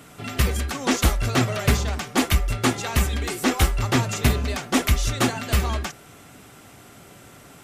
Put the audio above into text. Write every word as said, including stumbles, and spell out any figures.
It's crucial collaboration. Jazzy B, I'm watching India. Shit at the pub.